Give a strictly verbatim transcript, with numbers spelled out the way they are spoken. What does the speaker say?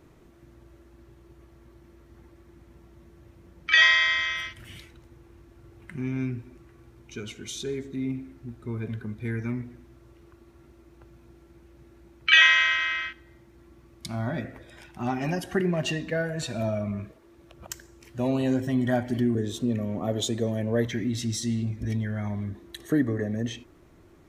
And just for safety, go ahead and compare them. All right, uh, and that's pretty much it, guys. Um, the only other thing you'd have to do is, you know, obviously go in, write your E C C, then your um, freeboot image.